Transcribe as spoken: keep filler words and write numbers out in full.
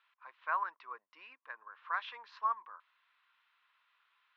I fell into a deep and refreshing slumber.